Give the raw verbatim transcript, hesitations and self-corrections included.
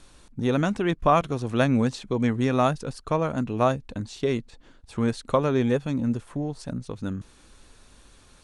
The elementary particles of language will be realized as color and light and shade through his scholarly living in the full sense of them.